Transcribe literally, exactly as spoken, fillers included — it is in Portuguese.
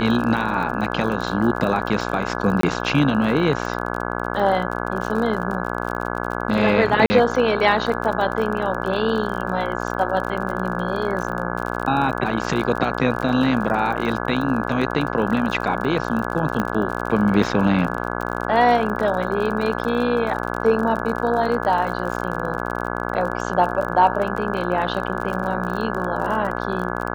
ele na, naquelas lutas lá que eles fazem clandestina, não é esse? É, isso mesmo. É, na verdade, é... assim, ele acha que tá batendo em alguém, mas tá batendo nele mesmo. Ah, tá, isso aí que eu tava tentando lembrar. Ele tem, então ele tem problema de cabeça? Me conta um pouco pra me ver se eu lembro. É, então, ele meio que tem uma bipolaridade, assim, né? É o que se dá pra, dá pra entender. Ele acha que ele tem um amigo lá que